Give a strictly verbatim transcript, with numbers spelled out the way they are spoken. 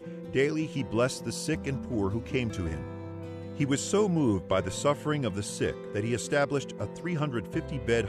Daily he blessed the sick and poor who came to him. He was so moved by the suffering of the sick that he established a three hundred fifty bed